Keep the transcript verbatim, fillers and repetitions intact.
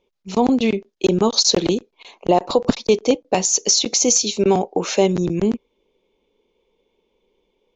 Vendue et morcelée, la propriété passe successivement aux familles Mon.